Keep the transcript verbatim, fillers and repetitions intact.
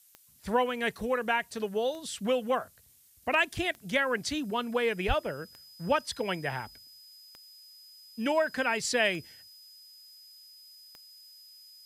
throwing a quarterback to the Wolves will work. But I can't guarantee one way or the other what's going to happen. Nor could I say